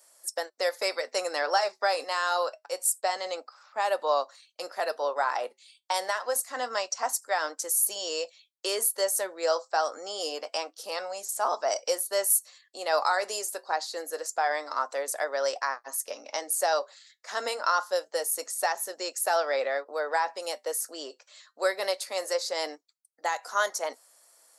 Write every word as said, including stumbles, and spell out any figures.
It's been their favorite thing in their life right now. It's been an incredible, incredible ride. And that was kind of my test ground to see, is this a real felt need and can we solve it? Is this, you know, are these the questions that aspiring authors are really asking? And so coming off of the success of the accelerator, we're wrapping it this week. We're going to transition that content